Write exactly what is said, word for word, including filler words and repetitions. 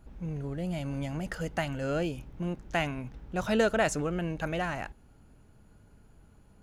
มึงรู้ได้ไงมึงยังไม่เคยแต่งเลยมึงแต่งแล้วค่อยเลิกก็ได้สมมติมันทำไม่ได้อะ